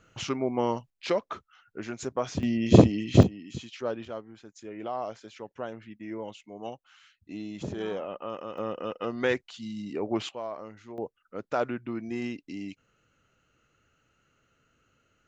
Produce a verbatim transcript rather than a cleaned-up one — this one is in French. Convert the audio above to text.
ce moment Chuck. Je ne sais pas si, si, si, si tu as déjà vu cette série-là, c'est sur Prime Video en ce moment. Et c'est un, un, un, un mec qui reçoit un jour un tas de données et